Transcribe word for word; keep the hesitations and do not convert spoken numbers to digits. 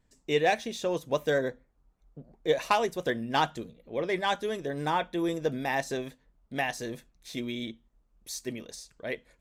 it actually shows what they're, it highlights what they're not doing. What are they not doing? They're not doing the massive, massive Q E stimulus, right?